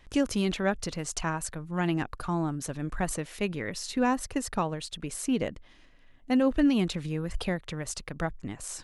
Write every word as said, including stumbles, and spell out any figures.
Gilty interrupted his task of running up columns of impressive figures to ask his callers to be seated, and opened the interview with characteristic abruptness.